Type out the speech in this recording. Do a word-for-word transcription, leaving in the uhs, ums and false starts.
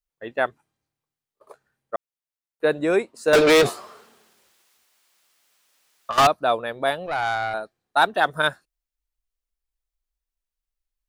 bảy trăm. Trên dưới service hợp đầu này em bán là tám trăm ha.